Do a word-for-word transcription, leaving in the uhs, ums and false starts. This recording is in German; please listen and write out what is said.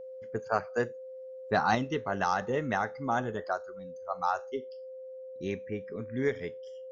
betrachtet, vereint die Ballade Merkmale der Gattungen Dramatik, Epik und Lyrik.